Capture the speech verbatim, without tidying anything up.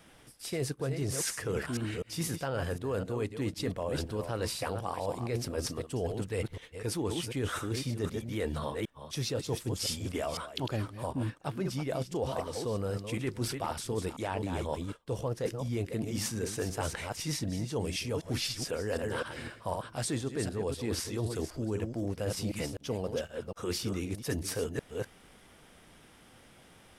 现在是关键时刻了。其实当然很多人都会对健保有很多他的想法哦，应该怎么怎么做，对不对？可是我是觉得核心的理念哦，就是要做分级医疗了。OK， 好、哦、啊，分级医疗做好的时候呢，绝对不是把所有的压力哦都放在医院跟医师的身上，其实民众也需要负起责任的。好、哦、啊，所以说变成说，我觉得使用者护卫的部分，但是一个很重要的核心的一个政策。